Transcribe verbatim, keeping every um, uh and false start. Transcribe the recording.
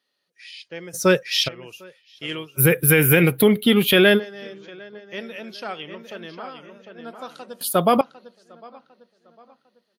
שתים עשרה שלוש, כאילו זה זה זה נתון כאילו של אין אין שערים, לא משנה מה, נצח אחד אפס, סבבה.